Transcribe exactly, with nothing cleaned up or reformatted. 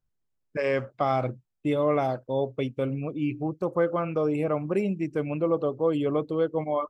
Se partió la copa y todo el mundo, y justo fue cuando dijeron brindis, todo el mundo lo tocó y yo lo tuve como,